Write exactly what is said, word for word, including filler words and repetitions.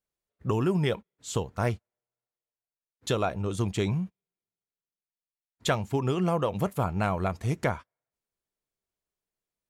đồ lưu niệm, sổ tay. Trở lại nội dung chính. Chẳng phụ nữ lao động vất vả nào làm thế cả.